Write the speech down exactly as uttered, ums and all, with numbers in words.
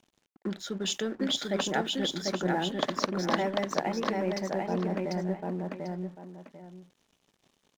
Zu bestimmten Streckenabschnitten zu gelangen, muss teilweise einige Meter gewandert werden.